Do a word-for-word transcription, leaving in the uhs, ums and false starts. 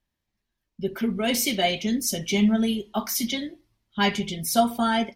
The corrosive agents are generally oxygen, hydrogen sulfide,